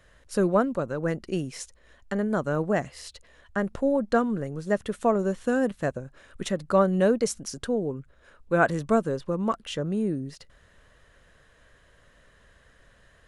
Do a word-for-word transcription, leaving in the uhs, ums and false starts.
So one brother went east, and another west, and poor Dummling was left to follow the third feather, which had gone no distance at all, whereat his brothers were much amused.